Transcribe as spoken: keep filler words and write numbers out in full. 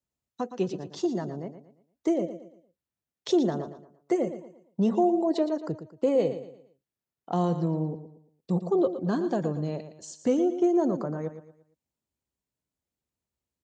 パッケージが金なのね。で、金なの。で、日本語じゃなくて、あの、どこの、なんだろうね、スペイン系なのかな。